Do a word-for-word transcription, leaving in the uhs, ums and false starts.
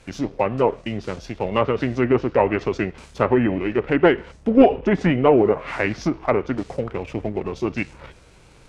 也是环绕音响系统。那相信这个是高阶车型才会有的一个配备。不过最吸引到我的还是它的这个空调出风口的设计。